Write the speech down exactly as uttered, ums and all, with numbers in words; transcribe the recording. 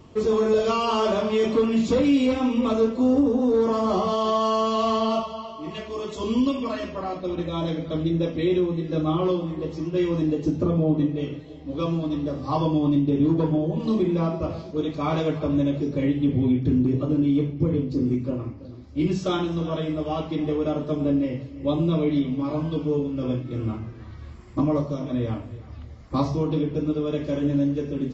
നിന്നെക്കുറിച്ചൊന്നും പറയപ്പെടാത്ത ഒരു കാലഘട്ടം. നിന്റെ പേരോ നിന്റെ നാളോ നിന്റെ ചിന്തയോ നിന്റെ ചിത്രമോ നിന്റെ മുഖമോ നിന്റെ ഭാവമോ നിന്റെ രൂപമോ ഒന്നുമില്ലാത്ത ഒരു കാലഘട്ടം നിനക്ക് കഴിഞ്ഞു പോയിട്ടുണ്ട്. അത് നീ എപ്പോഴും ചിന്തിക്കണം. ഇൻസാൻ എന്ന് പറയുന്ന വാക്കിന്റെ ഒരർത്ഥം തന്നെ വന്ന വഴി മറന്നു പോകുന്നവൻ എന്നാണ്. നമ്മളൊക്കെ അങ്ങനെയാണ്. പാസ്പോർട്ട് കിട്ടുന്നത് വരെ കരഞ്ഞ് നെഞ്ചത്തടിച്ച്